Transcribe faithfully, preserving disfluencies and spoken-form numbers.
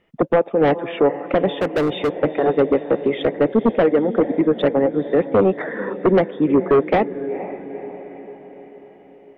A patronátusok kevesebben is jöttek el az egyeztetésekre. Tudni kell, hogy a munkaügyi bizottságban ez úgy történik, hogy meghívjuk őket,